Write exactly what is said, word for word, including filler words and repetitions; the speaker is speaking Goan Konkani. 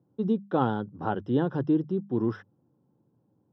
वैदिक काळांत भारतीयां खातीर ती पुरुष